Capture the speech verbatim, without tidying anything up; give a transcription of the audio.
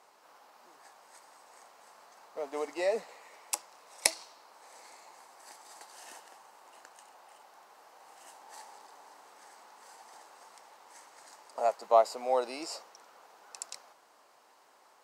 We're gonna do it again. I'll have to buy some more of these.